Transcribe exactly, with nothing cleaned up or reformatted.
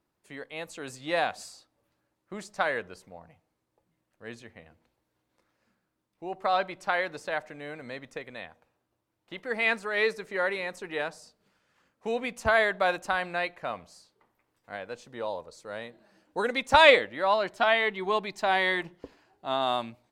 If your answer is yes, who's tired this morning? Raise your hand. Who will probably be tired this afternoon and maybe take a nap? Keep your hands raised if you already answered yes. Who will be tired by the time night comes? All right, that should be all of us, right? We're going to be tired. You all are tired. You will be tired. Um,